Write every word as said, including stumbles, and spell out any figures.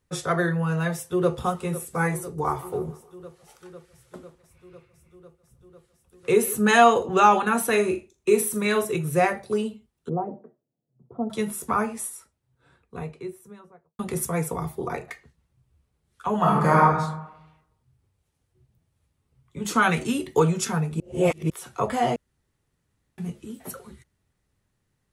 Strawberry one. Let's do the pumpkin spice waffle. It smells, well, when I say it smells exactly like pumpkin spice, like it smells like a pumpkin spice waffle. Like, oh my gosh. You trying to eat or you trying to get it? Okay. Trying to eat or